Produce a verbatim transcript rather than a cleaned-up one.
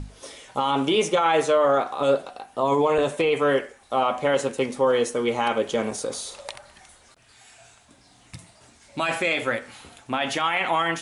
Um, these guys are, uh, are one of the favorite uh, pairs of Tinctorius that we have at Genesis. My favorite, my giant orange